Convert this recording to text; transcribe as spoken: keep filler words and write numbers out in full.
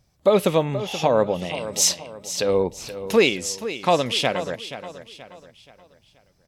Both of them Both horrible of them names. Horrible, horrible, so, so please, please call them Shadowgrip.